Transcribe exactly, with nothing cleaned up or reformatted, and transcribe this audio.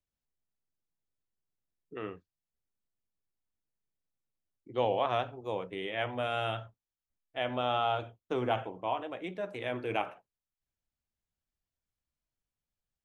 Ừ. Gỗ á hả? Gỗ thì em ờ, em ờ, tự đặt cũng có, nếu mà ít á, thì em tự đặt.